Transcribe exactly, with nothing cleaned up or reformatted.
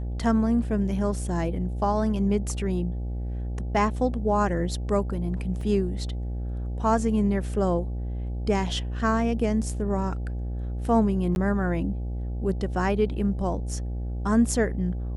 tumbling from the hillside and falling in midstream, the baffled waters, broken and confused, pausing in their flow, dash high against the rock, foaming and murmuring, with divided impulse, uncertain